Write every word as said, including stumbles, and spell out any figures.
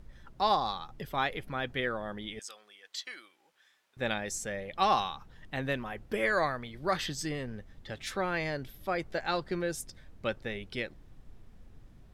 ah. If I if my bear army is only a two, then I say, ah. And then my bear army rushes in to try and fight the alchemist, but they get